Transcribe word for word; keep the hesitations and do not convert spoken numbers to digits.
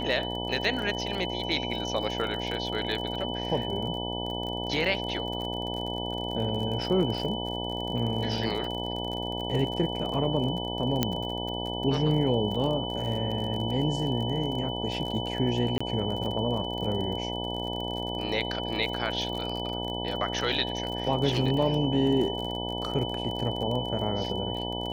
ile neden üretilmediği ile ilgili sana şöyle bir şey söyleyebilirim. Tabii. Gerek yok. Ee, şöyle düşün. Hmm, Düşünün. Elektrikli arabanın, tamam mı? Uzun yolda e, menzilini yaklaşık iki yüz elli kilometre falan arttırabiliyorsun. Ne ne karşılığında? Ya bak şöyle düşün. Bagajından Şimdi... bir kırk litre falan feragat ederek.